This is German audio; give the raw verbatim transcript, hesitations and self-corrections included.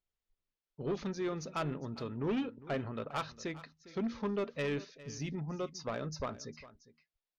Rufen Sie uns an unter null einhundertachtzig fünfhundertelf siebenhundertzweiundzwanzig.